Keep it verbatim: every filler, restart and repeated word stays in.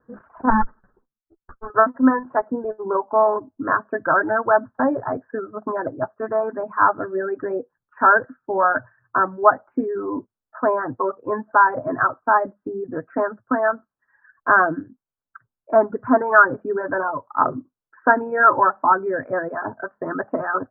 Uh, I recommend checking the local Master Gardener website. I actually was looking at it yesterday. They have a really great chart for um, what to plant both inside and outside seeds or transplants. Um, and depending on if you live in a, a sunnier or foggier area of San Mateo,